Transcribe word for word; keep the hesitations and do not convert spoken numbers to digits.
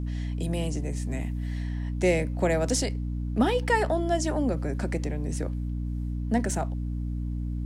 イメージですね。でこれ私毎回同じ音楽かけてるんですよ。なんかさ